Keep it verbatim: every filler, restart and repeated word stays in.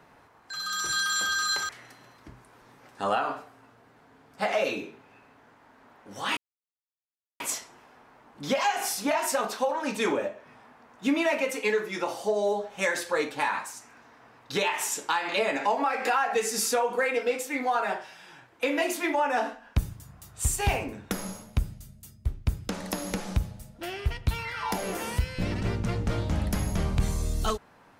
Hello? Hey! What? Yes! Yes, I'll totally do it! You mean I get to interview the whole Hairspray cast? Yes, I'm in! Oh my god, this is so great! It makes me wanna... It makes me wanna... sing! Oh.